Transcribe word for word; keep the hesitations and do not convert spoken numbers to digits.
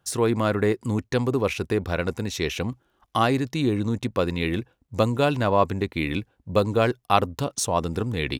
വിസ്രോയിമാരുടെ നൂറ്റമ്പത് വർഷത്തെ ഭരണത്തിന് ശേഷം ആയിരത്തി എഴുന്നൂറ്റി പതിനേഴിൽ ബംഗാൾ നവാബിന്റെ കീഴിൽ ബംഗാൾ അർദ്ധ സ്വാതന്ത്ര്യം നേടി.